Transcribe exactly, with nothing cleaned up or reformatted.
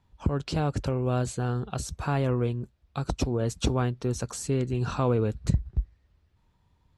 Her character was an aspiring actress trying to succeed in Hollywood.